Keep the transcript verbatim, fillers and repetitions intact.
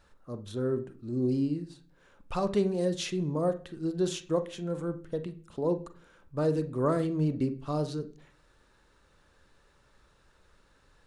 observed Louise, pouting as she marked the destruction of her petty cloak by the grimy deposit